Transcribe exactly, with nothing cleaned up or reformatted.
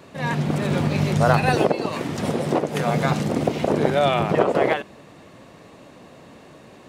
Pará. Agarralo, amigo. Sí, acá. Cuidado.